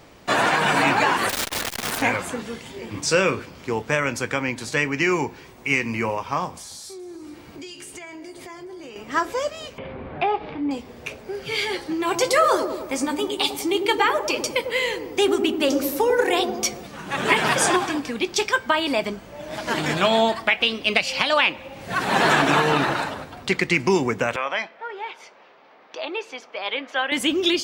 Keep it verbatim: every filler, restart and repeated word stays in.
Absolutely. So, your parents are coming to stay with you in your house. Mm, the extended family. How very ethnic. Not at all. There's nothing ethnic about it. They will be paying full rent. Breakfast not included. Check out by eleven. No petting in the shallow end. No tickety-boo with that, are they? Oh, yes. Dennis's parents are as English